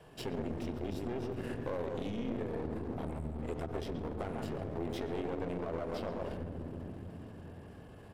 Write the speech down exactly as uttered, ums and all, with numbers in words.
ciclistes eh, i eh, amb etapes importants. Avui Xerei va tenir una avançada